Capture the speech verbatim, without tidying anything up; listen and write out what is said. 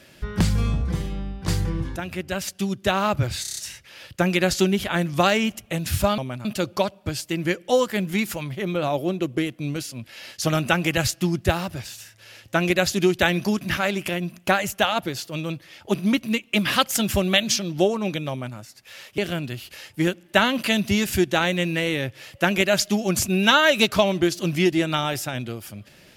Danke, dass du da bist. Danke, dass du nicht ein weit entfernter Gott bist, den wir irgendwie vom Himmel herunterbeten müssen, sondern danke, dass du da bist. Danke, dass du durch deinen guten Heiligen Geist da bist und, und, und mitten im Herzen von Menschen Wohnung genommen hast. Wir ehren dich. Wir danken dir für deine Nähe. Danke, dass du uns nahe gekommen bist und wir dir nahe sein dürfen.